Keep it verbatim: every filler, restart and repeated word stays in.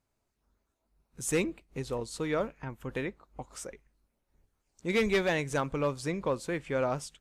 Zinc is also your amphoteric oxide. You can give an example of zinc also if you are asked.